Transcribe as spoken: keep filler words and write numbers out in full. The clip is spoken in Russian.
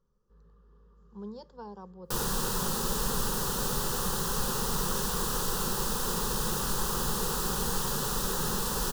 Мне твоя работа не нравится.